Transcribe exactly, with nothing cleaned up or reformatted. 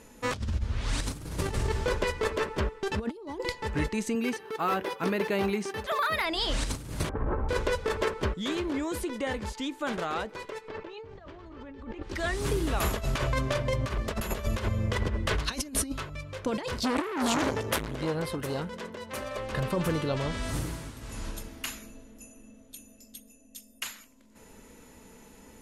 What do you want? British English or American English? Come on, Annie. This music director Stephen Raj. Hi, Jansi. Poda yaru. Idea na solriya? Confirm பண்ணிக்கலாமா?